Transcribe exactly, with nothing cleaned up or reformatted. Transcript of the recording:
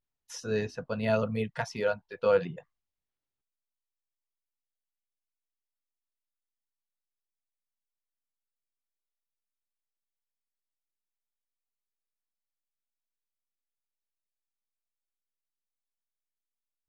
se, se ponía a dormir casi durante todo el día.